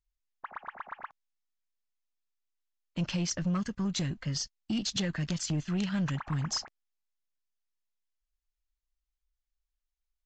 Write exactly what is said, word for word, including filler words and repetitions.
In case of multiple jokers, each joker gets you three hundred points.